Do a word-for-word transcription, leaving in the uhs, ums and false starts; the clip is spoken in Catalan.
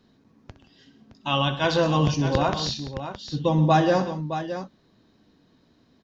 A la casa dels joglars tothom balla